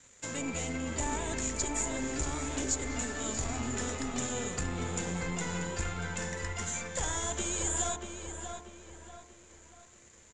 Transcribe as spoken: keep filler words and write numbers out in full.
bên gành đá trên sườn non trên bờ hoang ước mơ ta đi dòng